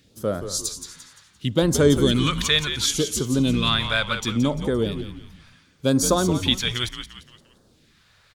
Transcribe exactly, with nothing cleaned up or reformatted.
first. He bent over and looked in at the strips of linen lying there, but did not go in. Then Simon Peter, who was